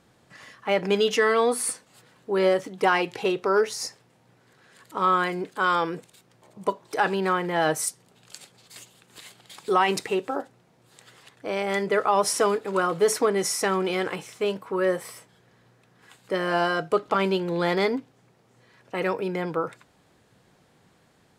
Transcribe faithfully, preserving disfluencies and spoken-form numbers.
I have mini journals with dyed papers on um, book. I mean on uh, lined paper, and they're all sewn. Well, this one is sewn in, I think, with the bookbinding linen. I don't remember.